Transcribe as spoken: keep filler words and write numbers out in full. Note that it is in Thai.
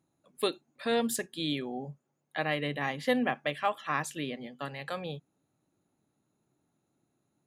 ฝึกเพิ่มสกิลอะไรใด ๆ เช่น แบบไปเข้าคลาสเรียน อย่างตอนเนี้ยก็มี